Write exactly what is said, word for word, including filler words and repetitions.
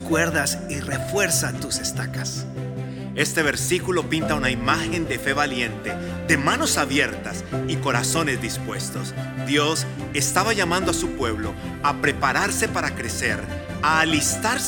cuerdas y refuerza tus estacas. Este versículo pinta una imagen de fe valiente, de manos abiertas y corazones dispuestos. Dios estaba llamando a su pueblo a prepararse para crecer, a alistarse